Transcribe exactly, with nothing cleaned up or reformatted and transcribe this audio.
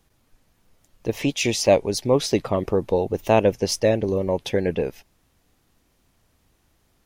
The feature set was mostly comparable with that of the standalone alternative.